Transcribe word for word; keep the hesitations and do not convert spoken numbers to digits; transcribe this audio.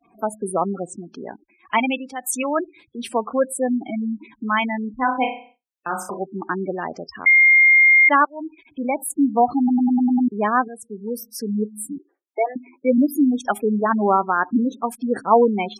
was Besonderes mit dir. Eine Meditation, die ich vor kurzem in meinen Perfekt-Gruppen angeleitet habe. Darum, die letzten Wochen des Jahres bewusst zu nutzen. Denn wir müssen nicht auf den Januar warten, nicht auf die Rauhnächte,